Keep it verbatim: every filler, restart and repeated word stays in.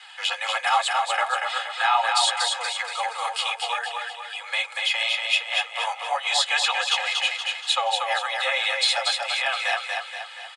There's a new announcement, whatever. Now it's strictly you go to a keyboard, you make the change, and boom, or you schedule a change. So every day at seven p m